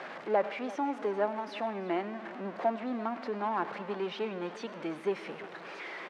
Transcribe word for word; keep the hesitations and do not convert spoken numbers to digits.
La puissance des inventions humaines nous conduit maintenant à privilégier une éthique des effets.